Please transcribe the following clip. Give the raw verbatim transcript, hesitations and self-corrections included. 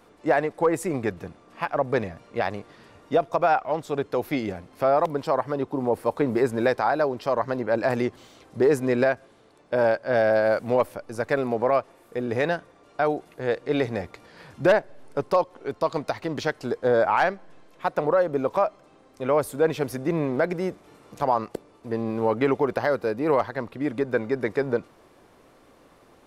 يعني كويسين جدا حق ربنا يعني يعني يبقى بقى عنصر التوفيق يعني. فيا رب ان شاء الله الرحمن يكونوا موفقين باذن الله تعالى، وان شاء الله الرحمن يبقى الاهلي باذن الله آآ آآ موفق اذا كان المباراه اللي هنا او اللي هناك. ده الطاقم التحكيم بشكل عام. حتى مراقب اللقاء اللي هو السوداني شمس الدين مجدي طبعا بنوجه له كل تحيه وتقدير، هو حكم كبير جدا جدا جدا